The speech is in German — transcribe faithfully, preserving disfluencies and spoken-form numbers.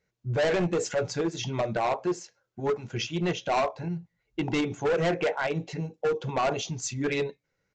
Während des französischen Mandates wurden verschiedene Staaten in dem vorher geeinten ottomanischen Syrien